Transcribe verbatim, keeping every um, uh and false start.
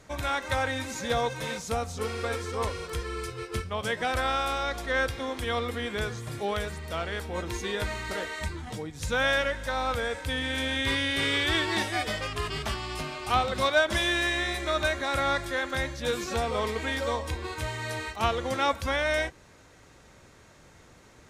Una caricia o quizás un beso no dejará que tú me olvides, o estaré por siempre muy cerca de ti. Algo de mí no dejará que me eches al olvido, alguna fe